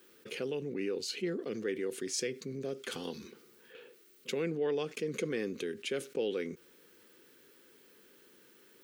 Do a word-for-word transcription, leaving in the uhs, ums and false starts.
Hell on Wheels here on radio free satan dot com. Join Warlock and Commander Jeff Bowling